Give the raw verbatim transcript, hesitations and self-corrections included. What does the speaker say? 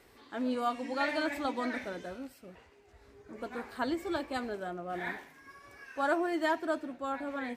আমি ওকে বোকাল গেলে চুলা বন্ধ করে দেয় বুঝছো ওকে তো খালি চুলা কেমনে জানো বানায় পরে হয়ে যায় এত রাত্র পরোটা বানাই